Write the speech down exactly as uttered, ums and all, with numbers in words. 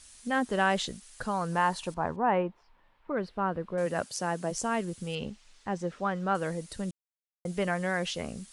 Not that I should call him master by rights, for his father growed up side by side with me, as if one mother had twinned and been our nourishing.